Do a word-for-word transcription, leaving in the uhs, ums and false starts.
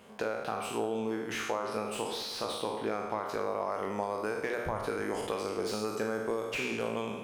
də təmsil olunmuyor, üç faizdən çox səs toplayan partiyalara ayrılmalıdır. Belə partiya da yoxdur Azərbaycanda. Demək bu iki milyonun